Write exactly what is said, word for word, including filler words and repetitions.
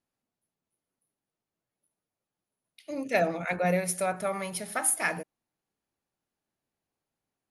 Então, agora eu estou atualmente afastada.